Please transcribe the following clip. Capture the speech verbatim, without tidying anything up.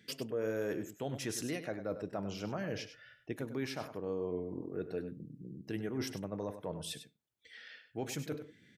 чтобы в том числе, когда ты там сжимаешь, ты как бы и шахту это, тренируешь, чтобы она была в тонусе. В общем-то,